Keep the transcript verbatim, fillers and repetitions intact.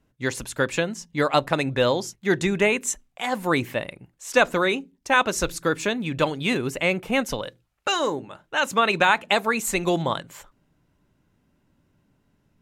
Your subscriptions, your upcoming bills, your due dates, everything. Step three, tap a subscription you don't use and cancel it. Boom! That's money back every single month.